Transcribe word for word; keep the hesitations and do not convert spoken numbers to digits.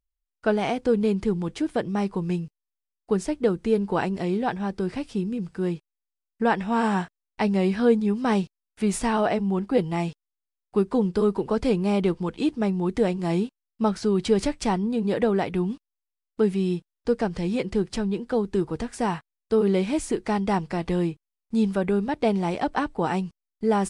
Có lẽ tôi nên thử một chút vận may của mình. Cuốn sách đầu tiên của anh ấy Loạn Hoa, tôi khách khí mỉm cười. Loạn Hoa à? Anh ấy hơi nhíu mày. Vì sao em muốn quyển này? Cuối cùng tôi cũng có thể nghe được một ít manh mối từ anh ấy, mặc dù chưa chắc chắn nhưng nhỡ đâu lại đúng. Bởi vì tôi cảm thấy hiện thực trong những câu từ của tác giả. Tôi lấy hết sự can đảm cả đời, nhìn vào đôi mắt đen láy ấp áp của anh. Là